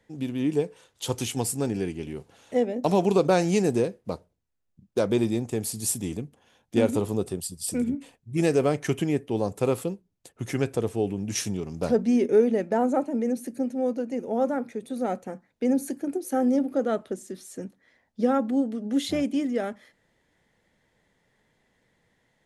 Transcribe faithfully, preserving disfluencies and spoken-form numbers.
birbiriyle çatışmasından ileri geliyor. Evet. Ama burada ben yine de bak, ya belediyenin temsilcisi değilim. Hı Diğer hı. tarafın da temsilcisi Hı değilim. hı. Yine de ben kötü niyetli olan tarafın hükümet tarafı olduğunu düşünüyorum ben. Tabii öyle. Ben zaten benim sıkıntım orada değil. O adam kötü zaten. Benim sıkıntım sen niye bu kadar pasifsin? Ya bu bu, bu Ha. şey değil ya.